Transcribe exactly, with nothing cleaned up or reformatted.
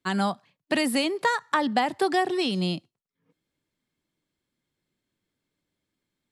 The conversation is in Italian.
Presenta Alberto Garlini.